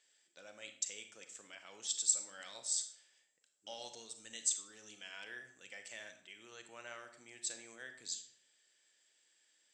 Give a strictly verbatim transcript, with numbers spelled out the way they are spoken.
that I might take, like, from my house to somewhere else, all those minutes really matter. Like, I can't do, like, one-hour commutes anywhere, because